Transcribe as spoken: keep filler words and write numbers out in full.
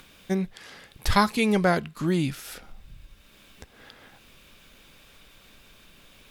And talking about grief.